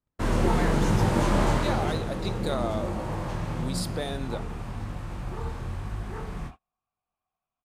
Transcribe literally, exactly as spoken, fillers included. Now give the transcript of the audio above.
Yeah, I, I think uh, we spend